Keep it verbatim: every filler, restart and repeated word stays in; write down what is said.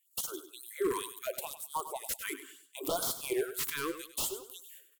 Street in Erie. I talked to Mark last night. Investigators found that two